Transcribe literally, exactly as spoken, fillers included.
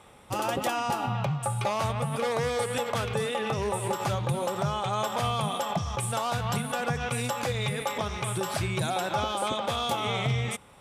आजा काम क्रोध मद लोभ सब रामा नाथ नरकी के पंथ सिया रामा।